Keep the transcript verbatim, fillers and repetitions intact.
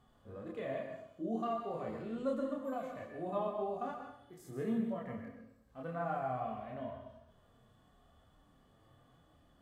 ಅದಕ್ಕೆ ಊಹಾಪೋಹ ಎಲ್ಲದರಲ್ಲೂ ಕೂಡ ಅಷ್ಟೇ. ಊಹಾಪೋಹ ಇಟ್ಸ್ ವೆರಿ ಇಂಪಾರ್ಟೆಂಟ್. ಅದನ್ನು ಏನೋ